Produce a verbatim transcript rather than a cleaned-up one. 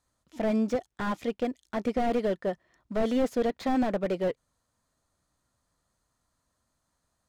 French African അധികാരികൾക്ക് വലിയ സുരക്ഷാ നടപടികൾ